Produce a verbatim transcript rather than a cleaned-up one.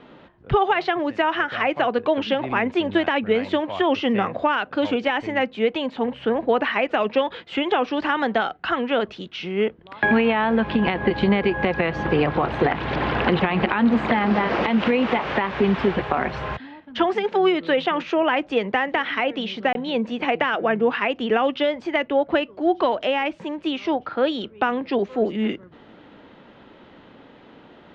破坏珊瑚礁和海藻的共生环境最大元凶就是暖化。科学家现在决定从存活的海藻中寻找出它们的抗热体质。We are looking at the genetic diversity of what's left and trying to understand that and breed that back into the forest. 重新复育，嘴上说来简单，但海底实在面积太大，宛如海底捞针。现在多亏 Google A I 新技术，可以帮助复育。